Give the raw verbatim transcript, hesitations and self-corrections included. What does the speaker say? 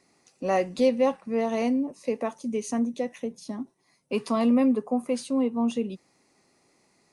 La Gewerkverein fait partie des syndicats chrétiens, étant elle-même de confession évangélique.